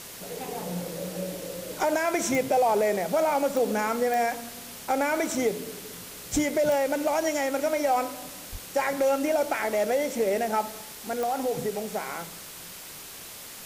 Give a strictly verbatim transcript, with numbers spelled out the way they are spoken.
เอาน้ำไปฉีดตลอดเลยเนี่ยเพราะเราเอามาสูบน้ำใช่ไหมเอาน้ำไปฉีดฉีดไปเลยมันร้อนยังไงมันก็ไม่ร้อนจากเดิมที่เราตากแดดไว้เฉยๆนะครับมันร้อนหกสิบองศา